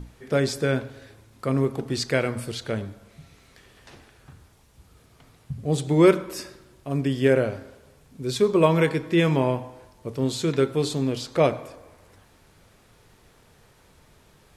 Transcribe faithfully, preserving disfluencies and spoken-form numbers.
Tuiste kan ook op die skerm verskyn. Ons behoort aan die Here. Dit is so 'n belangrike tema wat ons so dikwels onderskat.